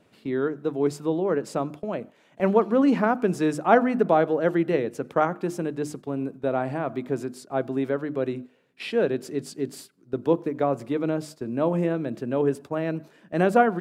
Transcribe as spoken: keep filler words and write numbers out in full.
hear the voice of the Lord at some point. And what really happens is I read the Bible every day. It's a practice and a discipline that I have because it's I believe everybody should. It's it's it's the book that God's given us to know Him and to know His plan. And as I read